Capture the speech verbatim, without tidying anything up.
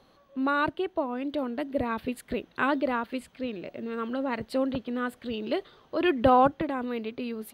Mark A point on the graphic screen. ആ graphic സ്ക്രീനിൽ നമ്മൾ വരച്ചുകൊണ്ടിരിക്കുന്ന ആ സ്ക്രീനിൽ ഒരു ഡോട്ട് ഇടാൻ വേണ്ടിയിട്ട് യൂസ്